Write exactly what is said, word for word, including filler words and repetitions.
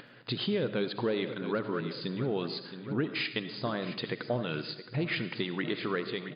To hear those grave and reverend signors, rich in scientific honors, patiently reiterating